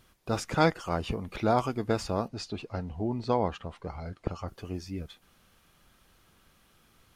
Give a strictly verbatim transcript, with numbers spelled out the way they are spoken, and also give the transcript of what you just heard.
Das kalkreiche und klare Gewässer ist durch einen hohen Sauerstoffgehalt charakterisiert.